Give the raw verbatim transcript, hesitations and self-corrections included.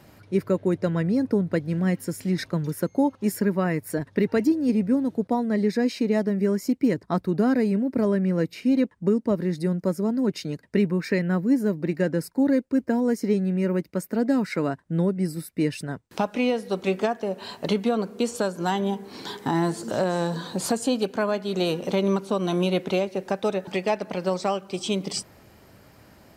И в какой-то момент он поднимается слишком высоко и срывается. При падении ребенок упал на лежащий рядом велосипед. От удара ему проломило череп, был поврежден позвоночник. Прибывшая на вызов бригада скорой пыталась реанимировать пострадавшего, но безуспешно. По приезду бригады ребенок без сознания. Соседи проводили реанимационное мероприятие, которое бригада продолжала в течение тридцати